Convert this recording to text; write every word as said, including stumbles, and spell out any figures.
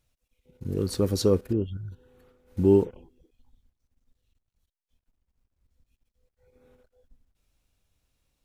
Non se la faceva più. Sì. Boh.